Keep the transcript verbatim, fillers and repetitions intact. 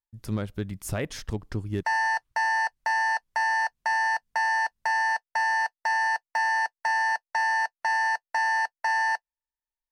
zum Beispiel die Zeit strukturiert.